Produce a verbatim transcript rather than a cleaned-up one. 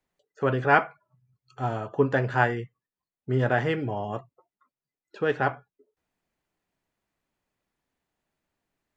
สวัสดีครับ อ่า คุณแตงไทย มีอะไรให้หมอช่วยครับ?